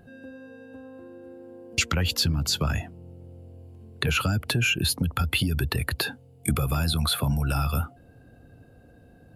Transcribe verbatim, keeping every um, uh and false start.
Sprechzimmer zwei. Der Schreibtisch ist mit Papier bedeckt, Überweisungsformulare,